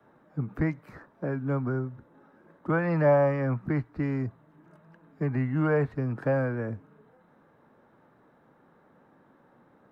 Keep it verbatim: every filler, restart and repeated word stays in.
and pick at number twenty-nine and fifty in the U S and Canada.